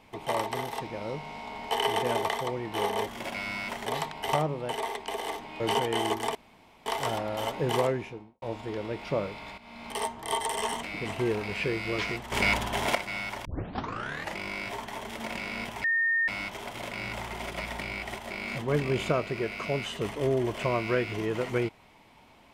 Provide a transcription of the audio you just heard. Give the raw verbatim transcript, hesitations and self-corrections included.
five minutes ago, we're down to forty millimetres. Part of that would be uh, erosion of the electrode. You can hear the machine working. And when we start to get constant all the time red here, that means